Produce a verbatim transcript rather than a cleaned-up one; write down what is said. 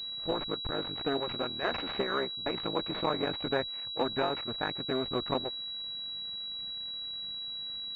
enforcement presence there, was it unnecessary based on what you saw yesterday, or does the fact that there was no trouble